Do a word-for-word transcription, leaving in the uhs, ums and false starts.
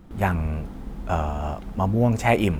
อย่างมะม่วงแช่อิ่ม